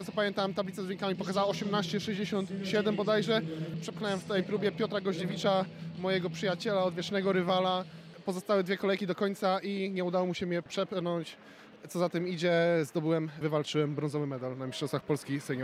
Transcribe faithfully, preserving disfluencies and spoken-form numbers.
Pamiętam, tablica z wynikami pokazała osiemnaście sześćdziesiąt siedem bodajże. Przepchnąłem w tej próbie Piotra Goździewicza, mojego przyjaciela, odwiecznego rywala. Pozostałe dwie kolejki do końca i nie udało mu się mnie przepchnąć. Co za tym idzie, zdobyłem, wywalczyłem brązowy medal na Mistrzostwach Polski seniorów.